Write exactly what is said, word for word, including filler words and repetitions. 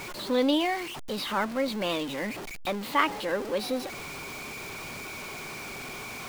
Lanier is Harper's manager, and Factor was his